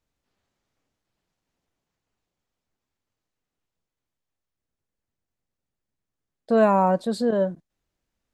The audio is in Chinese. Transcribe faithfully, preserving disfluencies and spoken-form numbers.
对啊，就是